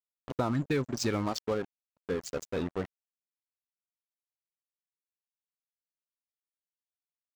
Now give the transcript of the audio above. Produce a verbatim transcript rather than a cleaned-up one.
Solamente ofrecieron más por el, pues hasta ahí fue.